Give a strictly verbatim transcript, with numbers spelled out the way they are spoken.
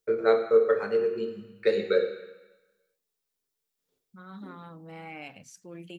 आप पढ़ाने लगी हैं कहीं पर? हाँ, हाँ, मैं स्कूल टी